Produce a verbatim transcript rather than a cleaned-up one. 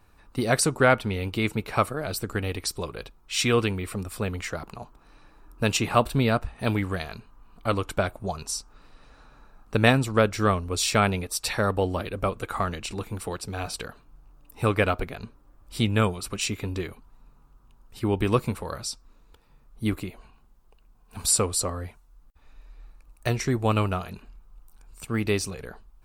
The Exo grabbed me and gave me cover as the grenade exploded, shielding me from the flaming shrapnel. Then she helped me up, and we ran. I looked back once. The man's red drone was shining its terrible light about the carnage, looking for its master. He'll get up again. He knows what she can do. He will be looking for us. Yuki. I'm so sorry. Entry one oh nine. Three days later.